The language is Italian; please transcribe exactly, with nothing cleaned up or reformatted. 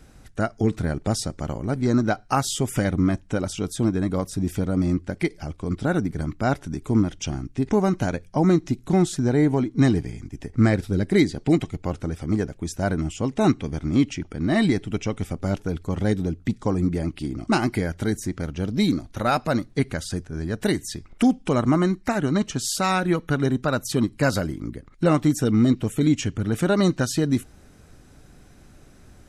oltre al passaparola, viene da Assofermet, l'associazione dei negozi di ferramenta, che, al contrario di gran parte dei commercianti, può vantare aumenti considerevoli nelle vendite. Merito della crisi, appunto, che porta le famiglie ad acquistare non soltanto vernici, pennelli e tutto ciò che fa parte del corredo del piccolo imbianchino, ma anche attrezzi per giardino, trapani e cassette degli attrezzi. Tutto l'armamentario necessario per le riparazioni casalinghe. La notizia del momento felice per le ferramenta si è diffusa